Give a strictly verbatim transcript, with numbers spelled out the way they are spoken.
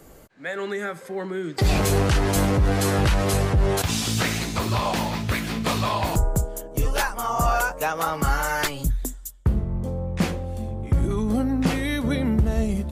Men only have four moods. Breaking the law, breaking the law. You got my heart, got my mind. You and me, we made